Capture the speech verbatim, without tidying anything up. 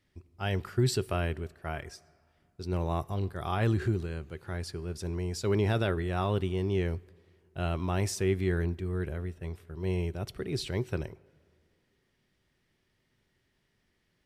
I am crucified with Christ. There's no longer I who live, but Christ who lives in me. So when you have that reality in you, uh, my Savior endured everything for me, that's pretty strengthening.